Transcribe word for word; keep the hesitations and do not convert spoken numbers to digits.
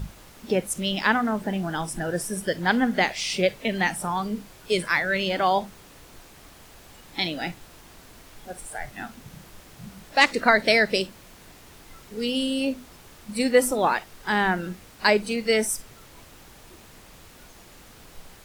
gets me. I don't know if anyone else notices that none of that shit in that song is irony at all. Anyway, that's a side note. Back to car therapy. We do this a lot. Um, I do this